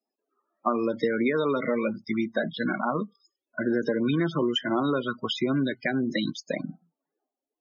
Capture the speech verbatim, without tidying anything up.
En la teoria de la relativitat general es determina solucionant les equacions de camp d'Einstein.